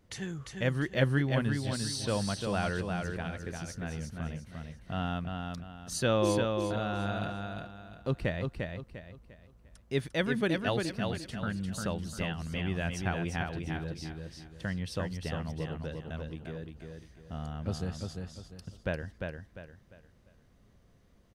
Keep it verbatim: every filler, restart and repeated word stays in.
Two, two, Every two, everyone, everyone is, is so much so louder, louder, louder because it's not even funny. funny. Um, um, so, so uh, okay, okay, okay. If everybody, if everybody else can like turn themselves down, down, maybe that's maybe how that's we have how to, we do, have this. to do this. Turn yourselves turn down, down a little bit. Little That'll bit. be good. Um, What's this? What's this? It's better, better, better, better.